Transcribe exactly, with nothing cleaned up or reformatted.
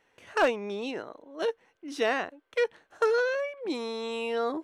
Hi, Meal. Jack. Hi, Meal.